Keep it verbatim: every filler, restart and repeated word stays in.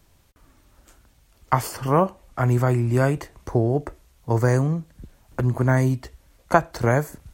Athro anifeiliaid pob o fewn yn gwneud cartref.